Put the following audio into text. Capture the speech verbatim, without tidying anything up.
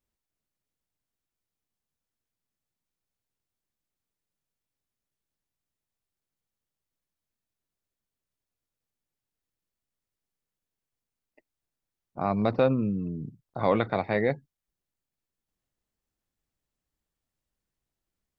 عامة، هقول لك على حاجة.